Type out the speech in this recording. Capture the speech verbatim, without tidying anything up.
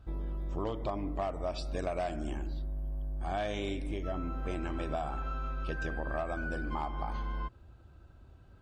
flotan pardas telarañas. Ay, qué gran pena me da que te borraran del mapa.